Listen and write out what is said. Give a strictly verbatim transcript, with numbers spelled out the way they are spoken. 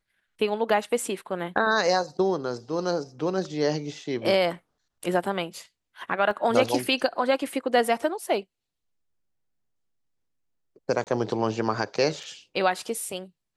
Tem um lugar específico, né? Ah, é as dunas, dunas, dunas de Erg Shibe. É, exatamente. Agora, onde é Nós que vamos. fica, onde é que fica o deserto, eu não sei. Será que é muito longe de Marrakech? Eu acho que sim.